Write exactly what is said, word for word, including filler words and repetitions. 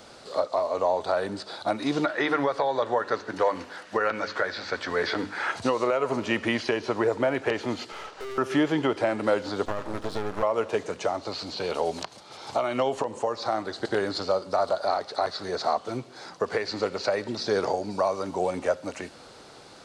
uh, at all times. And even even with all that work that's been done, we're in this crisis situation. You know, the letter from the G P states that we have many patients refusing to attend emergency departments because they would rather take their chances and stay at home. And I know from first-hand experiences that that actually is happening, where patients are deciding to stay at home rather than go and get the treatment.